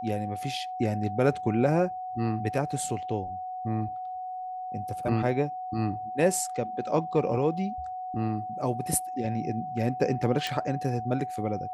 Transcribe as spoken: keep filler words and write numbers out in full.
يعني مفيش، يعني البلد كلها امم. بتاعت السلطان. امم. انت فاهم امم. حاجة؟ امم. الناس كانت بتأجر أراضي امم. او بتست يعني، يعني انت انت مالكش حق ان انت تتملك في بلدك.